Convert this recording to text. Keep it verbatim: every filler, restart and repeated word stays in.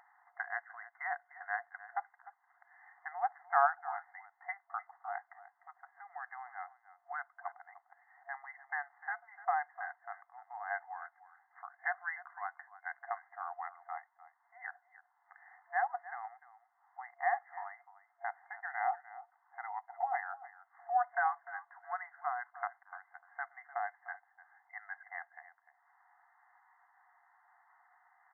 Actually, get an active website. And let's start with the pay-per-click. Let's assume we're doing a web company, and we spend seventy-five cents on Google AdWords for every click that comes to our website. Here. Now assume we actually have figured out how to acquire four thousand twenty-five customers at seventy-five cents in this campaign.